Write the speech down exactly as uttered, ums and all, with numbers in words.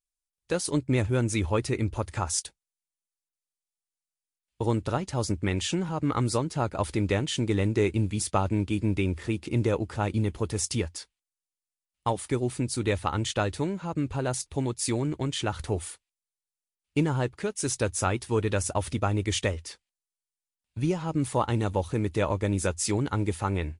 Das und mehr hören Sie heute im Podcast. Rund dreitausend Menschen haben am Sonntag auf dem Dernschen Gelände in Wiesbaden gegen den Krieg in der Ukraine protestiert. Aufgerufen zu der Veranstaltung haben Palast Promotion und Schlachthof. Innerhalb kürzester Zeit wurde das auf die Beine gestellt. Wir haben vor einer Woche mit der Organisation angefangen,